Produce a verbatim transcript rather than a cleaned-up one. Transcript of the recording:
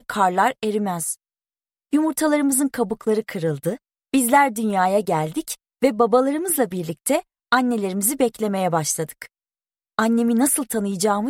karlar erimez. Yumurtalarımızın kabukları kırıldı, bizler dünyaya geldik ve babalarımızla birlikte annelerimizi beklemeye başladık. Annemi nasıl tanıyacağımı